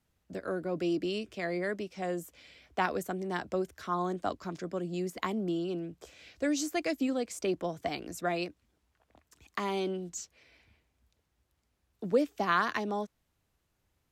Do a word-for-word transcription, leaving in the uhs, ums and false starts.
the Ergo Baby carrier because that was something that both Colin felt comfortable to use and me. And there was just like a few like staple things, right? And with that, I'm also